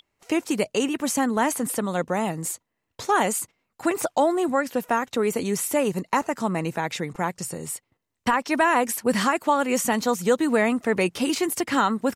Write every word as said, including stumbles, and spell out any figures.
fifty to eighty percent less than similar brands. Plus, Quince only works with factories that use safe and ethical manufacturing practices. Pack your bags with high-quality essentials you'll be wearing for vacations to come with